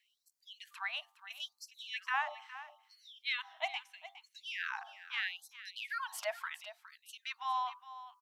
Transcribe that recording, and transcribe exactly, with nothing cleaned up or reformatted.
Three? Three? Something like that? Yeah, I think so. I think so. Yeah. Yeah. Everyone's different. Different. Some people